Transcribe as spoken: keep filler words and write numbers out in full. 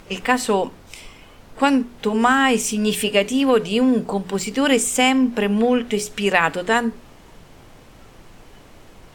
il caso quanto mai significativo di un compositore sempre molto ispirato, tanto